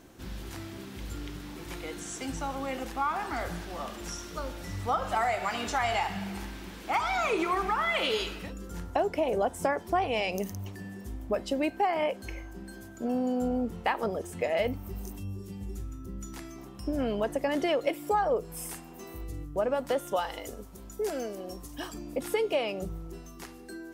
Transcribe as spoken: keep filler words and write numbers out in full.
You think it sinks all the way to the bottom or it floats? Floats. Floats? All right, why don't you try it out? Hey, you were right. Okay, let's start playing. What should we pick? Mm, that one looks good. Hmm, what's it gonna do? It floats. What about this one? Hmm, it's sinking.